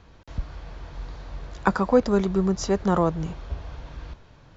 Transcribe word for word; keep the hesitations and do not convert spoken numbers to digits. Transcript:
а какой твой любимый цвет народный